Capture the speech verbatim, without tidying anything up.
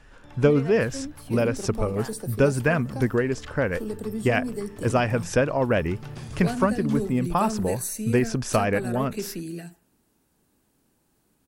Though this, let us suppose, does them the greatest credit, yet, as I have said already, confronted with the impossible, they subside at once.